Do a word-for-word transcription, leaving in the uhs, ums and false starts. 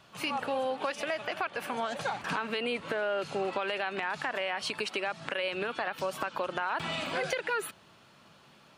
Țin cu coșulete, foarte frumos. Am venit cu colega mea care a și câștigat premiul care a fost acordat. Încercăm să